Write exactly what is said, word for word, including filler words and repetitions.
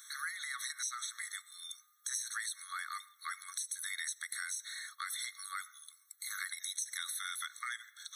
Really, I've hit the social media wall. This is the reason why I'm, I wanted to do this, because I've hit my wall, yeah, and it needs to go further. I'm